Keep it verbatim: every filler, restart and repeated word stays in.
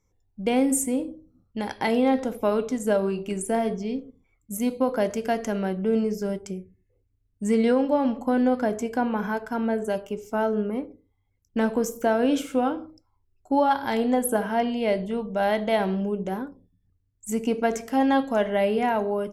Densi na aina tofauti za uigizaji zipo katika tamaduni zote. Ziliungwa mkono katika mahakama za kifalme na kustawishwa kuwa aina za hali ya juu baada ya muda, zikipatikana kwa raia wote.